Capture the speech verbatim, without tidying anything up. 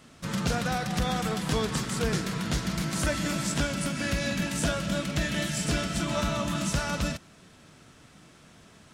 That I can't afford to take. Seconds turn to minutes and the minutes turn to hours.